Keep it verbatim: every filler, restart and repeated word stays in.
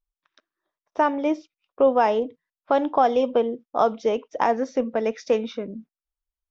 Some lists provide funcallable objects as a simple extension.